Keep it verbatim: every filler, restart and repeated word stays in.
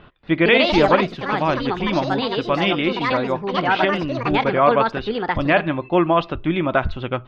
Figueressi ja valitsuste vahelise kliimamuutuse paneeli esindaja Joachim Schellenhuberi arvates on järgnevad kolm aastat ülima tähtsusega.